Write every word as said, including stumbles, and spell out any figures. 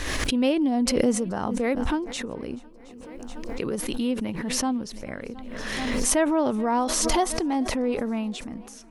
He made known to Isabel very punctually it was the evening her son was buried several of Ralph's testamentary arrangements.